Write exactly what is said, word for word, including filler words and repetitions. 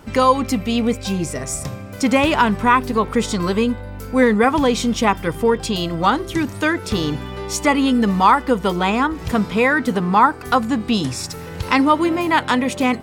Go to be with Jesus. Today on Practical Christian Living, we're in Revelation chapter fourteen, one through thirteen, studying the mark of the Lamb compared to the mark of the beast, and while we may not understand